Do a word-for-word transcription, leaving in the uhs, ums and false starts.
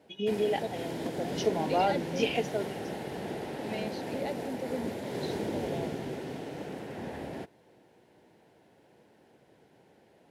الاتنين ليه لأ، طب يعني ما يتناقشوا مع إيه بعض، دي أدّي حصة ودي حصة. ماشي، إيه أقدّم طيب النقاش؟